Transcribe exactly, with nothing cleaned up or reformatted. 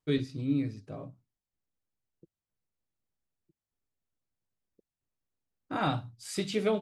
coisinhas e tal. Ah, se tiver um